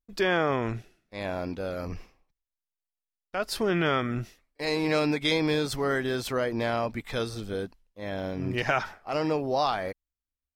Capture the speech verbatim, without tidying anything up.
down. And um, that's when um and you know, and the game is where it is right now because of it. And yeah, I don't know why.